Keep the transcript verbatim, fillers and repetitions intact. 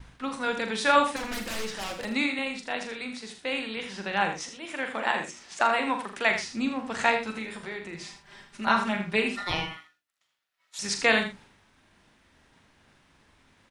Ploeggenoten hebben zoveel medailles gehad. En nu ineens tijdens de Olympische Spelen liggen ze eruit. Ze liggen er gewoon uit. Ze staan helemaal perplex. Niemand begrijpt wat hier gebeurd is. Vanavond naar de beter. Het is kennelijk